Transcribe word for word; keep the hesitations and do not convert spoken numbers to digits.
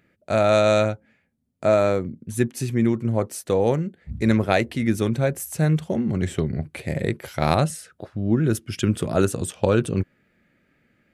äh, äh, siebzig Minuten Hot Stone in einem Reiki-Gesundheitszentrum. Und ich so, okay, krass, cool, das ist bestimmt so alles aus Holz und